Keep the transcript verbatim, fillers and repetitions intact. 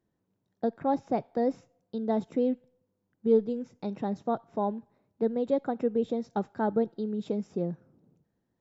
across sectors industry buildings and transport form the major contributions of carbon emissions here